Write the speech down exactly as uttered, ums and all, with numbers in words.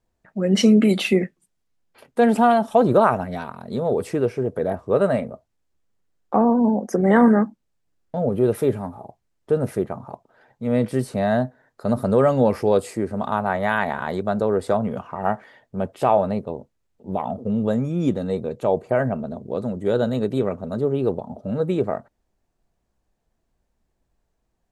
文青必去。但是它好几个阿那亚，因为我去的是北戴河的那个，哦，怎么样呢？嗯，我觉得非常好，真的非常好。因为之前可能很多人跟我说去什么阿那亚呀，一般都是小女孩儿什么照那个网红文艺的那个照片儿什么的，我总觉得那个地方可能就是一个网红的地方，